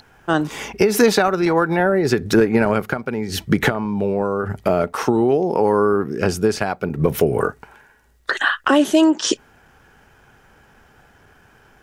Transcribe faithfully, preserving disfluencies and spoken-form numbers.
Is this out of the ordinary? Is it, you know, have companies become more uh, cruel, or has this happened before? I think